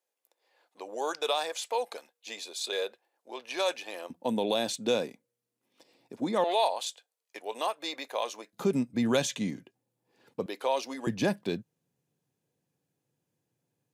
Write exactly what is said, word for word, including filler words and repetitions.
The word that I have spoken, Jesus said, will judge him on the last day. If we are lost, it will not be because we couldn't be rescued, but because we rejected